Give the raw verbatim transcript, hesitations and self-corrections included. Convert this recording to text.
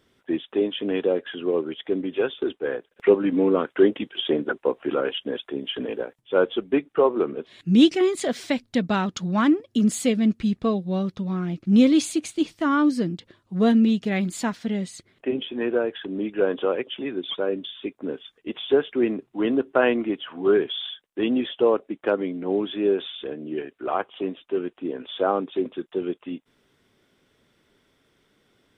There's tension headaches as well, which can be just as bad. Probably more like twenty percent of the population has tension headache. So it's a big problem. It's Migraines affect about one in seven people worldwide. Nearly sixty thousand were migraine sufferers. Tension headaches and migraines are actually the same sickness. It's just when, when the pain gets worse, then you start becoming nauseous and you have light sensitivity and sound sensitivity.